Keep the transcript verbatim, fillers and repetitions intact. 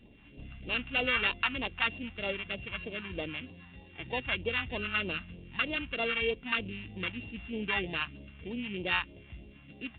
Nantlalola amena Kassim Traoré ka sika sika lulana ko fa giran ko ngana Mariam Traoré yekma di madi sikinga uma kunyininga